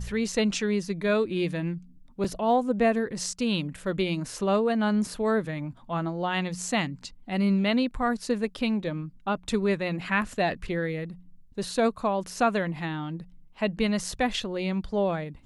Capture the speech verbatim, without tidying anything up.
three centuries ago even, was all the better esteemed for being slow and unswerving on a line of scent, and in many parts of the kingdom, up to within half that period, the so-called southern hound had been especially employed.